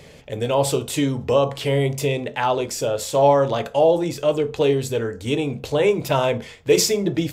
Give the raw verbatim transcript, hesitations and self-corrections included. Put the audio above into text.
And then also too, Bub Carrington, Alex uh, Sarr, like all these other players that are getting playing time, they seem to be